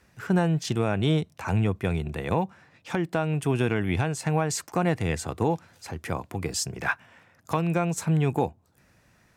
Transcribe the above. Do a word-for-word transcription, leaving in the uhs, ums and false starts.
흔한 질환이 당뇨병인데요. 혈당 조절을 위한 생활 습관에 대해서도 살펴보겠습니다. 건강 삼육오